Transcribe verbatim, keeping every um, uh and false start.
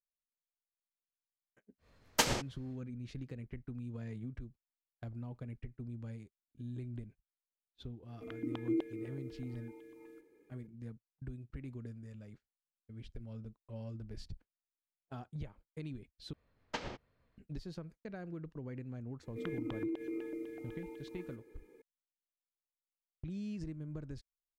friends who were initially connected to me via YouTube have now connected to me by LinkedIn. So uh, they work in M N Cs, and I mean they're doing pretty good in their life. I wish them all the all the best. Uh, yeah. Anyway, so this is something that I'm going to provide in my notes also. Don't worry. Okay, just take a look. Please remember this